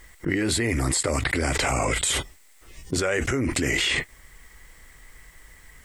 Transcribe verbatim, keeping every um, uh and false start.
Wir sehen uns dort, Glatthaut. Sei pünktlich.